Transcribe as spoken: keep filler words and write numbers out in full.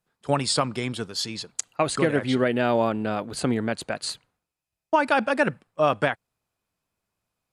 twenty-some games of the season. I was scared Good of action. you right now on uh, with some of your Mets bets. Well, I got, I got to uh, back